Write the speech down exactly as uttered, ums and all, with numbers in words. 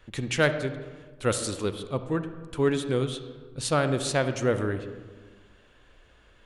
Contracted, thrust his lips upward, toward his nose, a sign of savage reverie.